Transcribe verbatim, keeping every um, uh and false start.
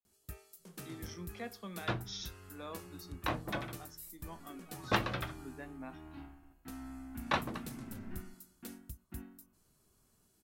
Il joue quatre matchs lors de ce tournoi, inscrivant un but contre le Danemark.